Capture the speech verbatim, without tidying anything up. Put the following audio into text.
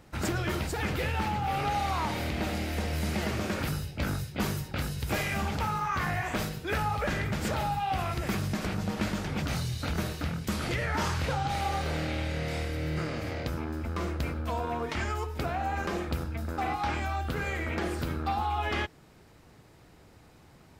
Till you take it all off. Feel my loving tongue. Here I come. All you planned, all your dreams, all your